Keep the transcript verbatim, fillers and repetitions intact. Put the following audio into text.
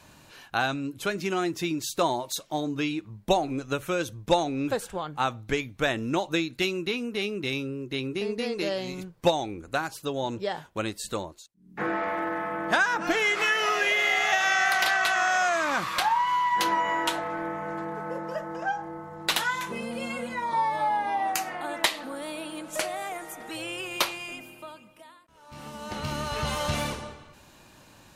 Um, twenty nineteen starts on the bong, the first bong first one. of Big Ben. Not the ding, ding, ding, ding, ding, ding, ding, ding. ding. It's bong. That's the one yeah. when it starts. Happy New Year! Happy New Year!